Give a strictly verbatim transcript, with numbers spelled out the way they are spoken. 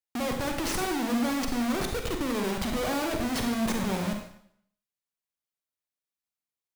But Doctor Simon advised me most particularly to go out at least once a day.